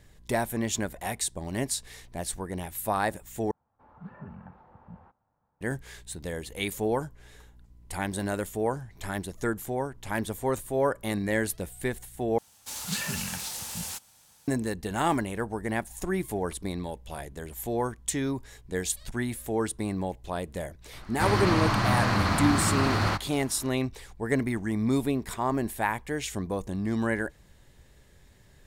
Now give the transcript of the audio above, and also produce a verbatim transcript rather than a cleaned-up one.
Definition of exponents, that's we're going to have five, four. So there's a four times another four times a third four times a fourth four, and there's the fifth four. In the denominator, we're going to have three fours being multiplied. There's a four, two, there's three fours being multiplied there. Now we're going to look at reducing, canceling. We're going to be removing common factors from both the numerator